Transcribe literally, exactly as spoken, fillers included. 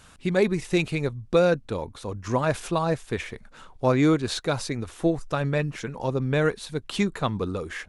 He may be thinking of bird dogs or dry fly fishing while you are discussing the fourth dimension or the merits of a cucumber lotion.